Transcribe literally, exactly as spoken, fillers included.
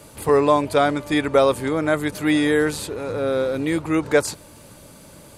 for a long time in Theatre Bellevue, and every three years uh, a new group gets